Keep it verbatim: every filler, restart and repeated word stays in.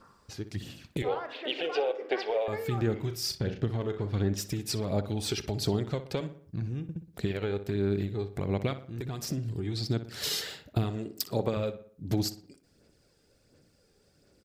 Das ist wirklich. Ja, ich finde das war. Finde ich ein gutes Beispiel von einer Konferenz, die zwar auch große Sponsoren gehabt haben. Mhm. Karriere, Ego, bla bla bla, mhm. die ganzen, oder Users nicht. Ähm, aber wo es